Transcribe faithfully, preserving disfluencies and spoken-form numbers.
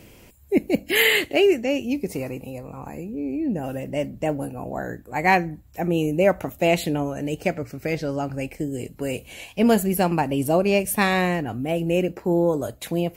they, they, you could tell they didn't get along. You, you know that, that, that wasn't gonna work. Like, I, I mean, they're professional and they kept it professional as long as they could, but it must be something about their zodiac sign, a magnetic pull, a twin